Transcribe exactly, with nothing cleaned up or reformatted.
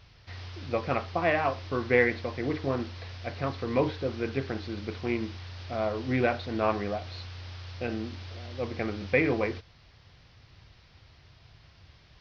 they'll kind of fight out for variance faculty, which one accounts for most of the differences between uh, relapse and non-relapse. And uh, there'll be kind of a beta weight